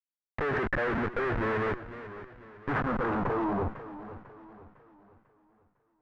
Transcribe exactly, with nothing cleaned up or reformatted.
Ese cae, me parece, es una pregunta increíble.